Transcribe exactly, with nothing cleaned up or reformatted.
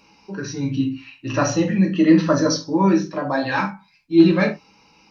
assim, que ele está sempre querendo fazer as coisas, trabalhar, e ele vai